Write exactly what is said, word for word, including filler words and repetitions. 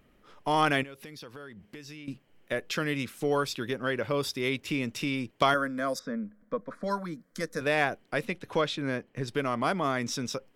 on. I know things are very busy at Trinity Forest. You're getting ready to host the A T and T Byron Nelson. But before we get to that, I think the question that has been on my mind since